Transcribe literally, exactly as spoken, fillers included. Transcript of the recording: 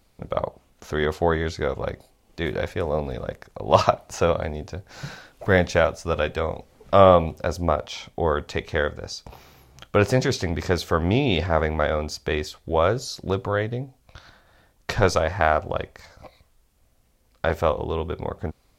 about three or four years ago, like, dude, I feel lonely like a lot, so I need to branch out so that I don't um, as much or take care of this. But it's interesting because for me, having my own space was liberating because I had like, I felt a little bit more control.